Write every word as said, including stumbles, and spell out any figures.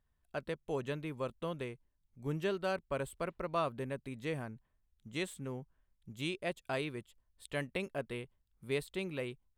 ਅਤੇ ਭੋਜਨ ਦੀ ਵਰਤੋਂ ਦੇ ਗੁੰਝਲਦਾਰ ਪਰਸਪਰ ਪ੍ਰਭਾਵ ਦੇ ਨਤੀਜੇ ਹਨ, ਜਿਸ ਨੂੰ ਜੀ ਐੱਚ ਆਈ ਵਿੱਚ ਸਟੰਟਿੰਗ ਅਤੇ ਵੇਸਟਿੰਗ ਲਈ